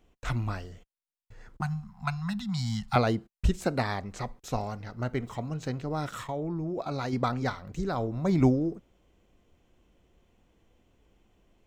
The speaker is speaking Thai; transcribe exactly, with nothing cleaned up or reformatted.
ทำไมมันมันไม่ได้มีอะไรพิสดารซับซ้อนครับมันเป็นคอมมอนเซนส์แค่ว่าเขารู้อะไรบางอย่างที่เราไม่รู้